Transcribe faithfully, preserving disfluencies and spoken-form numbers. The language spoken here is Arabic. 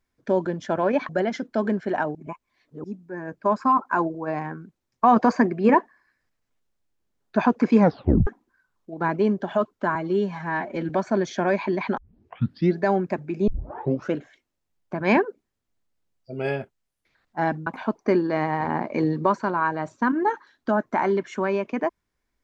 طاجن شرايح، بلاش الطاجن في الاول ده، نجيب طاسه او اه طاسه كبيره، تحط فيها الصوص، وبعدين تحط عليها البصل الشرايح اللي احنا كتير ده ومتبلين وفلفل. تمام. تمام. آه، بتحط ال- البصل على السمنه، تقعد تقلب شويه كده